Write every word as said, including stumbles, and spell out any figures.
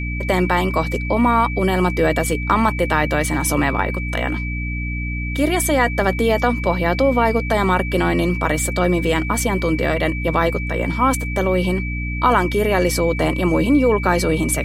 eteenpäin kohti omaa unelmatyötäsi ammattitaitoisena somevaikuttajana. Kirjassa jaettava tieto pohjautuu vaikuttajamarkkinoinnin parissa toimivien asiantuntijoiden ja vaikuttajien haastatteluihin, alan kirjallisuuteen ja muihin julkaisuihin sekä